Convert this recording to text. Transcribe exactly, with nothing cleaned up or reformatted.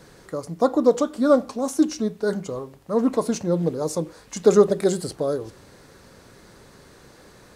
kasno. Tako da čak i jedan klasični tehničar, ne može biti klasični od mene, ja sam čitav život neke žice spajao.